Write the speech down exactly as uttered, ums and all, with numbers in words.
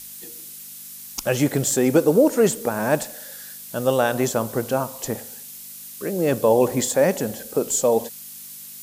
as you can see, but the water is bad and the land is unproductive. Bring me a bowl, he said, and put salt